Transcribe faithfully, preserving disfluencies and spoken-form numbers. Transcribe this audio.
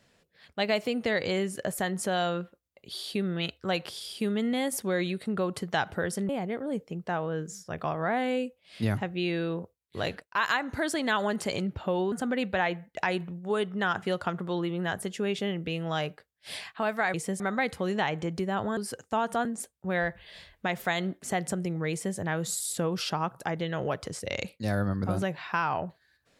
Like, I think there is a sense of human, like humanness where you can go to that person. Hey, I didn't really think that was like, all right. Yeah. Have you like, I, I'm personally not one to impose somebody, but I, I would not feel comfortable leaving that situation and being like, however, I racist. Remember I told you that I did do that one. Those thoughts on where my friend said something racist and I was so shocked. I didn't know what to say. Yeah, I remember that. I was like, how?